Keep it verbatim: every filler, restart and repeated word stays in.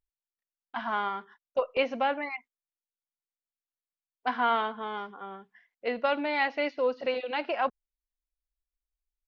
हाँ, तो इस बार मैं, हाँ हाँ हाँ, इस बार मैं ऐसे ही सोच रही हूँ ना कि अब